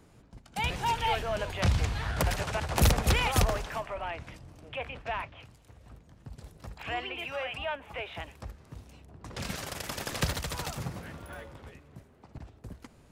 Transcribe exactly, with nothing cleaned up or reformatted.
Destroyed all objectives. Bravo is compromised. Get it back. Friendly U A V on station.